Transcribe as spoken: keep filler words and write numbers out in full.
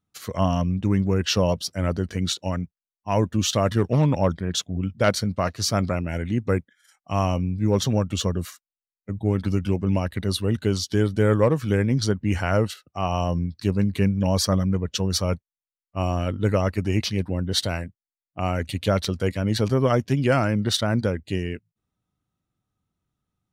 um, doing workshops and other things on how to start your own alternate school. That's in Pakistan primarily, but um, we also want to sort of go into the global market as well, because there there are a lot of learnings that we have um, given कि नौ साल हमने बच्चों के साथ uh, लगा के देख लिए to understand uh, कि क्या चलता है क्या नहीं चलता. तो I think yeah I understand that कि